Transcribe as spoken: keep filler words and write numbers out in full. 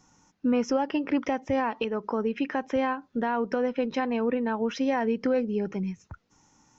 Mezuak enkriptatzea edo kodifikatzea da autodefentsa neurri nagusia adituek diotenez.